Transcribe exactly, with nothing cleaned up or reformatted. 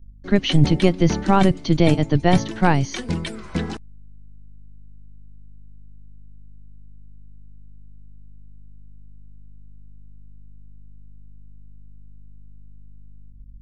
Description to get this product today at the best price.